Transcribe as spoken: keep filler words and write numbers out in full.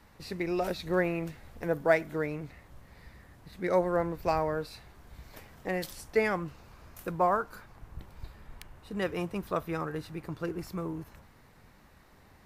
It should be lush green and a bright green. It should be overrun with flowers. And its stem, the bark, shouldn't have anything fluffy on it. It should be completely smooth.